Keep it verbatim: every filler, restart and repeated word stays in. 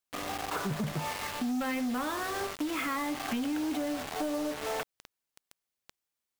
My mommy has beautiful